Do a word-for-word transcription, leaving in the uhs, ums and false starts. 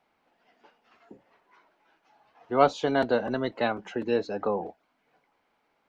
He was seen at the enemy camp three days ago.